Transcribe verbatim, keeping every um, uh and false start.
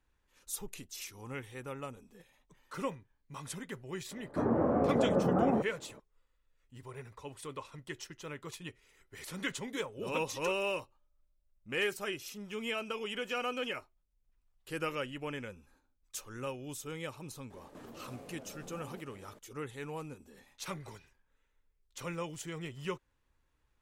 속히 지원을 해달라는데. 그럼 망설일 게 뭐 있습니까? 당장 출동을 해야지요. 이번에는 거북선도 함께 출전할 것이니 외선들 정도야 오합지졸. 어허, 매사에 신중해야 한다고 이러지 않았느냐? 게다가 이번에는 전라 우소영의 함선과 함께 출전을 하기로 약주를 해놓았는데. 장군, 전라 우소영의 이역